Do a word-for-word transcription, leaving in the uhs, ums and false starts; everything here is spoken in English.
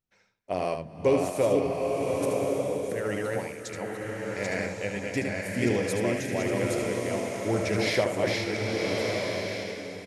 Uh, both felt very quaint, and, and it didn't feel as much like uh, we're just shuffling.